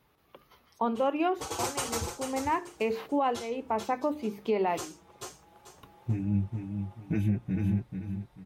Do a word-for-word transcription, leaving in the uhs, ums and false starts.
Ondorioz, honen eskumenak eskualdeei pasako zizkielarik.